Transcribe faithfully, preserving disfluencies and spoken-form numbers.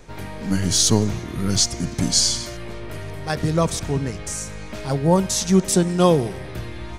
May his soul rest in peace. My beloved schoolmates, I want you to know